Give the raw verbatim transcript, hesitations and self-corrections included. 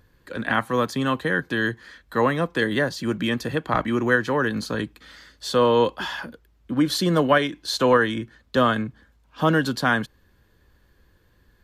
an Afro-Latino character growing up there, yes, you would be into hip-hop. You would wear Jordans. Like, so we've seen the white story done hundreds of times.